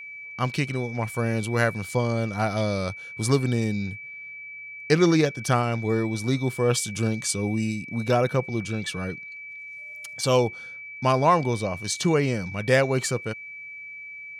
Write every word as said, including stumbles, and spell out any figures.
I'm kicking it with my friends. We're having fun. I uh, was living in Italy at the time where it was legal for us to drink. So we, we got a couple of drinks, right? So my alarm goes off. It's two a.m. My dad wakes up at